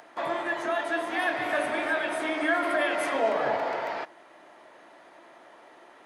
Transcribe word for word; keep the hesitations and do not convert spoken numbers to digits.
From the judges yet, because we haven't seen your fan score.